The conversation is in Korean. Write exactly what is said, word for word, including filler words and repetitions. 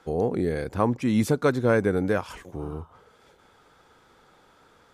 어, 예, 다음 주에 이사까지 가야 되는데, 아이고.